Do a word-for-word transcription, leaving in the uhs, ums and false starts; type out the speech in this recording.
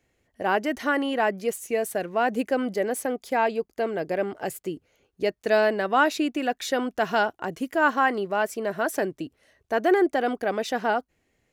राजधानीराज्यस्य सर्वाधिकं जनसंख्यायुक्तं नगरम् अस्ति, यत्र नवाशीतिलक्षं तः अधिकाः निवासिनः सन्ति, तदनन्तरं क्रमशः